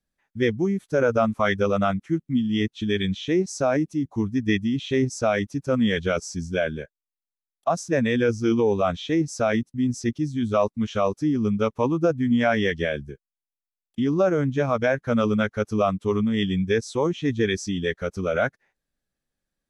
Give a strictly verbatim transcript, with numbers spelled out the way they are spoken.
Ve bu iftaradan faydalanan Kürt milliyetçilerin Şeyh Said-i Kurdi dediği Şeyh Said'i tanıyacağız sizlerle. Aslen Elazığlı olan Şeyh Said bin sekiz yüz altmış altı yılında Palu'da dünyaya geldi. Yıllar önce haber kanalına katılan torunu elinde soy şeceresiyle katılarak,